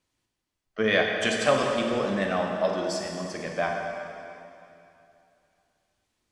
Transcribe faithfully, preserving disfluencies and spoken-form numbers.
But yeah, just tell the people and then I'll, I'll do the same once I get back.